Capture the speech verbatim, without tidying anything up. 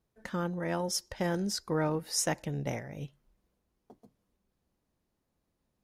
Conrail's Penns Grove Secondary.